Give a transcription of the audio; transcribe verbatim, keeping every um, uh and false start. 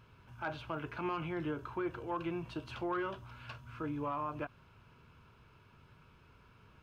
I just wanted to come on here and do a quick organ tutorial for you all. I've got